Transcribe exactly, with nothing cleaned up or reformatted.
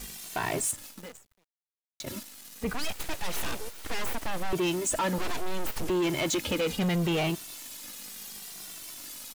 buys this. The Great Fitness practical readings on what it means to be an educated human being.